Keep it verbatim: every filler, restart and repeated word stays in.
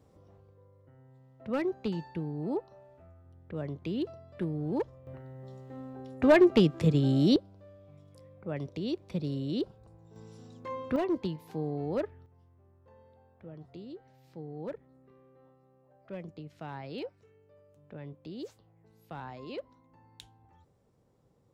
twenty-two, twenty-two, twenty-three, twenty-three, twenty-four, twenty-four, twenty-five, twenty-five,